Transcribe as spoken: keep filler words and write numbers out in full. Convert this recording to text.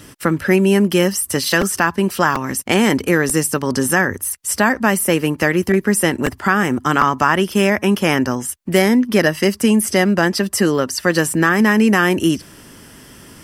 From premium gifts to show-stopping flowers and irresistible desserts, start by saving thirty-three percent with Prime on all body care and candles. Then get a fifteen-stem bunch of tulips for just nine ninety-nine each.